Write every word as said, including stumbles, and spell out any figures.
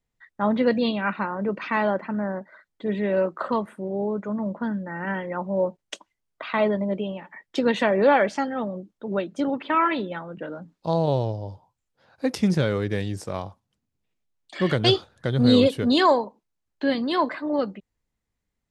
然后这个电影好像就拍了他们就是克服种种困难，然后拍的那个电影，这个事儿有点像那种伪纪录片儿一样，我觉得。哦，哎，听起来有一点意思啊，我感觉哎，感觉很有趣。你你有对你有看过